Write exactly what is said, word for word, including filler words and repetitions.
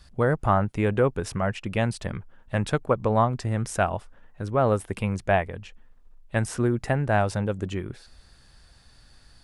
Whereupon Theodopus marched against him, and took what belonged to himself, as well as the king's baggage, and slew ten thousand of the Jews.